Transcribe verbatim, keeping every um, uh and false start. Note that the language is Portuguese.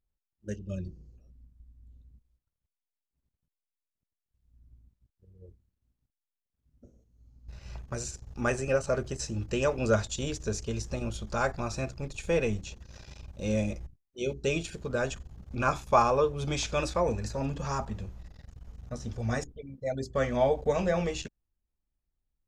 Bad Bunny. Mas, mas é engraçado que, assim, tem alguns artistas que eles têm um sotaque, um acento muito diferente. É, eu tenho dificuldade na fala dos mexicanos falando, eles falam muito rápido. Assim, por mais que eu entenda o espanhol, quando é um mexicano.